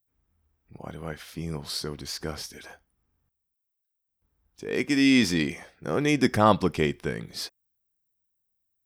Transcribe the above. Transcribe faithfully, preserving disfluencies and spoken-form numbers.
Why do I feel so disgusted? Take it easy. No need to complicate things.